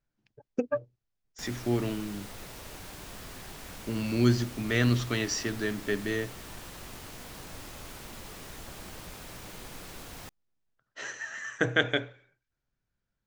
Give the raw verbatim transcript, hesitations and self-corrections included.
se for um, um músico menos conhecido do M P B.